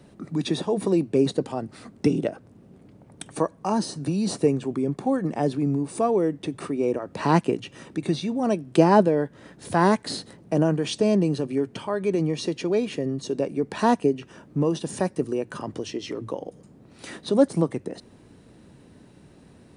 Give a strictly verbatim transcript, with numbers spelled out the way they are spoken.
which is hopefully based upon data. For us, these things will be important as we move forward to create our package, because you want to gather facts and understandings of your target and your situation so that your package most effectively accomplishes your goal. So let's look at this.